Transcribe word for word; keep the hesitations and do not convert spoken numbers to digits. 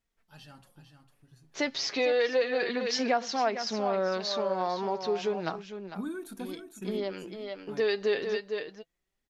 Tu sais, parce que le, le, le petit garçon avec son, euh, son manteau jaune là. Oui, oui, tout à fait. Oui, c'est lui. Et, et, de, de, de, de, de...